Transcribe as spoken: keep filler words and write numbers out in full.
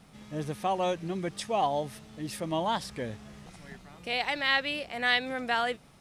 There's the fellow number twelve. He's from Alaska. Okay, I'm Abby, and I'm from Valley